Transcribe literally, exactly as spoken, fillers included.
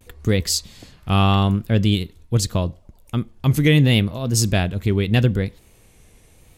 bricks. Um, or the, what's it called? I'm, I'm forgetting the name. Oh, this is bad. Okay, wait, nether brick.